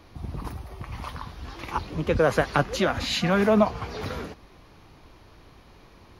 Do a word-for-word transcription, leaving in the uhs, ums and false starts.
あ、見てください。あっちは白色の